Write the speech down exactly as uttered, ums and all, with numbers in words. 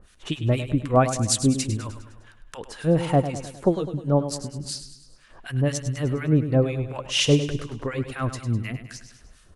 She may be bright and sweet enough, but her head is full of nonsense, and there's never any knowing what shape it'll break out in next.